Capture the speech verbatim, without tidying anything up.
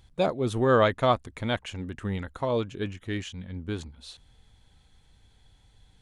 That was where I caught the connection between a college education and business.